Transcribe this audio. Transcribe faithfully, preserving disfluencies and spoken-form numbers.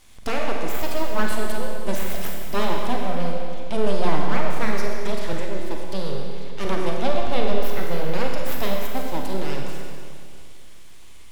Down at the City of Washington, the sixth day of February, in the year one thousand eight hundred fifteen, and of the independence of the United States the thirty-ninth.